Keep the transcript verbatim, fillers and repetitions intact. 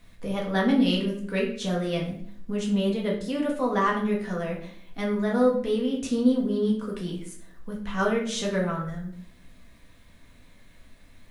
They had lemonade with grape jelly in it, which made it a beautiful lavender color, and little baby teeny weeny cookies with powdered sugar on them.